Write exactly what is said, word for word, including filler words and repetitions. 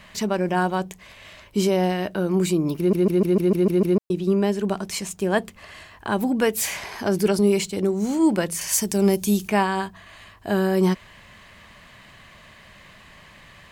třeba dodávat, že muži nikdy víme zhruba od šesti let. A vůbec, a zdůrazňuji ještě jednou, vůbec se to netýká uh, nějak